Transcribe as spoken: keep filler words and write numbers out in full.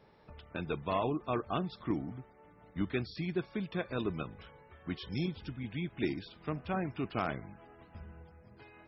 and the bowl are unscrewed, you can see the filter element, which needs to be replaced from time to time.